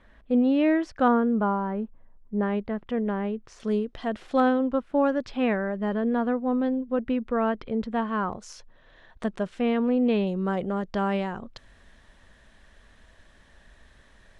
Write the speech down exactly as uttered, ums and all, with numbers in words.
In years gone by, night after night, sleep had flown before the terror that another woman would be brought into the house, that the family name might not die out.